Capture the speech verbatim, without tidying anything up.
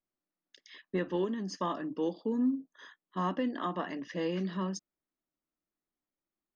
Wir wohnen zwar in Bochum, haben aber ein Ferienhaus